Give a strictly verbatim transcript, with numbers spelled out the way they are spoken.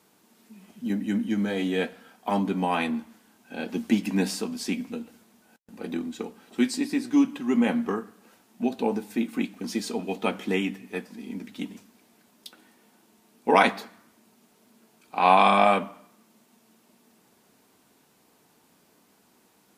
you, you, you may uh, undermine uh, the bigness of the signal by doing so. So it's, it is good to remember what are the frequencies of what I played at, in the beginning. All right. Uh,